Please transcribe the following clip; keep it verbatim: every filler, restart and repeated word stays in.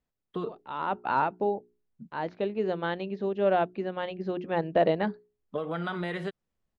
तो तो आप आप हो, आजकल के जमाने की सोच और आपकी जमाने की सोच में अंतर है ना। और वरना मेरे से